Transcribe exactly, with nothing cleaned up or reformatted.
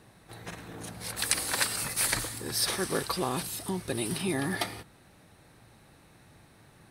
this hardware cloth opening here.